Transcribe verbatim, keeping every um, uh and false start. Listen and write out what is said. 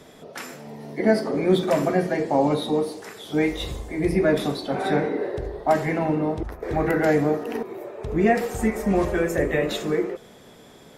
It has used components like power source, switch, P V C pipes of structure, Arduino Uno, motor driver. We have six motors attached to it.